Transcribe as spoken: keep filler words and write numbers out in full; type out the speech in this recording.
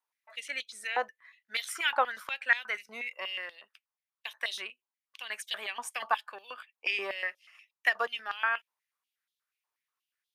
apprécié l'épisode. Merci encore une fois, Claire, d'être venue euh, partager ton expérience, ton parcours et euh, ta bonne humeur.